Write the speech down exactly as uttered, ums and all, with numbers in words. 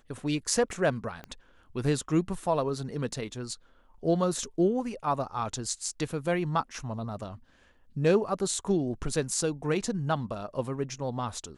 If we accept Rembrandt, with his group of followers and imitators, almost all the other artists differ very much from one another. No other school presents so great a number of original masters.